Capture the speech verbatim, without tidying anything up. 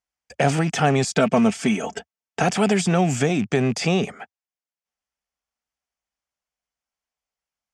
every time you step on the field. That's why there's no vape in team.